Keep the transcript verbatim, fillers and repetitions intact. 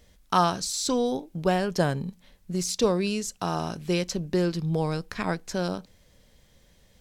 are so well done. The stories are there to build moral character.